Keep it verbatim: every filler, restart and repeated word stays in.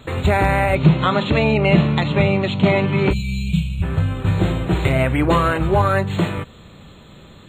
Tag, I'm a Schmeemish, as famous can be. Everyone wants